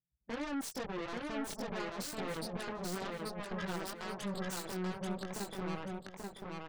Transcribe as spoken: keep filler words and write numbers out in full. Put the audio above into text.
Bands to the bands to the stores, bands to the house, and to the